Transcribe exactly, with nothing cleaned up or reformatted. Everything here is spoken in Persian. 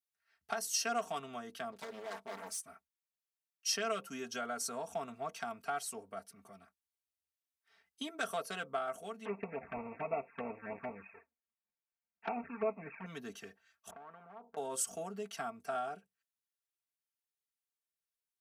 پس چرا خانم‌های کمتری رهبر هستن؟ چرا توی جلسه ها خانم‌ها کمتر صحبت میکنن؟ این به خاطر برخوردی که با خانم‌ها در سازمان‌ها میشه. تحقیقات نشون میده که خانم‌ها بازخورد کمتر